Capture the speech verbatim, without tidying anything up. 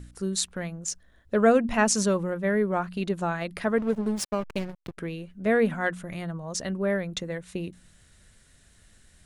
Blue Springs. The road passes over a very rocky divide covered with loose volcanic debris, very hard for animals and wearing to their feet.